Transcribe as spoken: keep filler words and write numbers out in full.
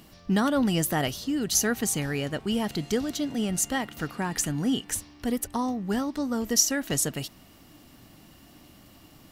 Not only is that a huge surface area that we have to diligently inspect for cracks and leaks, but it's all well below the surface of a